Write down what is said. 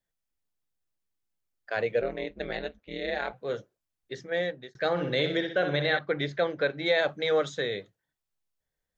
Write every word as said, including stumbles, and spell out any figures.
कारीगरों ने इतने मेहनत की है, आपको इसमें डिस्काउंट नहीं मिलता, मैंने आपको डिस्काउंट कर दिया है अपनी ओर से।